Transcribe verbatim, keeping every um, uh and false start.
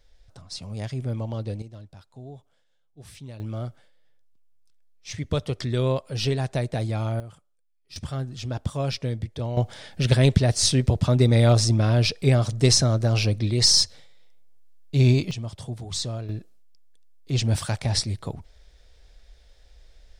Attention, il arrive un moment donné dans le parcours où finalement, je ne suis pas toute là, j'ai la tête ailleurs, je, prends, je m'approche d'un buton, je grimpe là-dessus pour prendre des meilleures images et en redescendant, je glisse et je me retrouve au sol et je me fracasse les côtes.